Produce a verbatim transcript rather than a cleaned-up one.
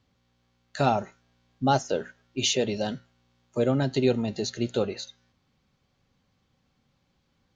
Carr, Mather y Sheridan fueron anteriormente escritores.